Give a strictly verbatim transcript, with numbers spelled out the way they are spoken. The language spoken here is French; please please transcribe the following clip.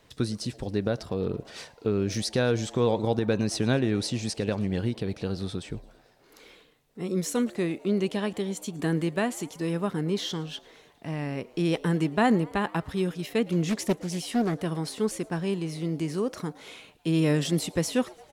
dispositif pour débattre euh, euh, jusqu'à, jusqu'au grand débat national et aussi jusqu'à l'ère numérique avec les réseaux sociaux. Il me semble qu'une des caractéristiques d'un débat, c'est qu'il doit y avoir un échange. Euh, et un débat n'est pas a priori fait d'une juxtaposition d'interventions séparées les unes des autres. Et euh, je ne suis pas sûre